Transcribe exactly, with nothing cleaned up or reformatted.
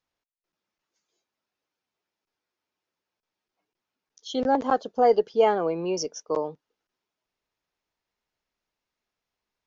She learned how to play the piano in music school.